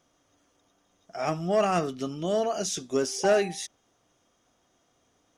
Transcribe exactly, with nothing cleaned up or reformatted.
Ɛemmur Ɛebdennur aseggas-a yeskiddib.